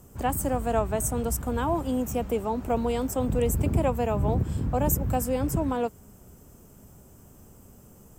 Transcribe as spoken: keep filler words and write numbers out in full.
Trasy rowerowe są doskonałą inicjatywą promującą turystykę rowerową oraz ukazującą malowanie